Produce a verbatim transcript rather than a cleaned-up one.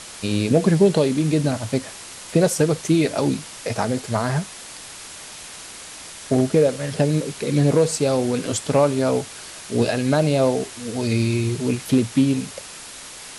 ممكن يكونوا طيبين جدا على فكره. في ناس طيبه كتير قوي اتعاملت معاها وكده، من من روسيا واستراليا و- والمانيا و- والفلبين.